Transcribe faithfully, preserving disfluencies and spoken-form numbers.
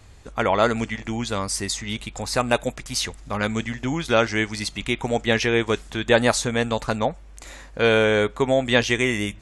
Alors là, le module douze, hein, c'est celui qui concerne la compétition. Dans le module douze, là, je vais vous expliquer comment bien gérer votre dernière semaine d'entraînement, euh, comment bien gérer les